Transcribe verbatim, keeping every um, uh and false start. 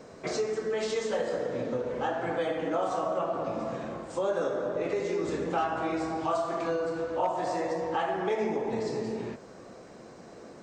Since the preciousness of people and prevent loss of property. Further, it is used in factories, hospitals, offices and in many more places.